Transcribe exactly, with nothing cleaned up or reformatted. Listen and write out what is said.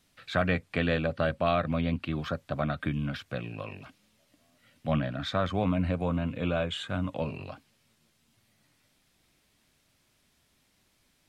sadekeleillä tai paarmojen kiusattavana kynnöspellolla. Monena saa Suomen hevonen eläessään olla.